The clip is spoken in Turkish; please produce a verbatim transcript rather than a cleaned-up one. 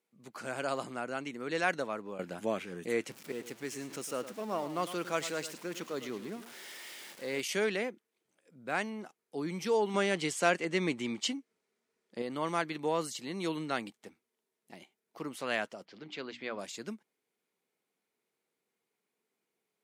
bu kararı alanlardan değilim. Öyleler de var bu arada. Var evet. E, tepe, tepesinin tası atıp ama ondan sonra karşılaştıkları çok acı oluyor. E, şöyle ben oyuncu olmaya cesaret edemediğim için e, normal bir Boğaziçi'nin yolundan gittim. Yani kurumsal hayata atıldım, çalışmaya başladım.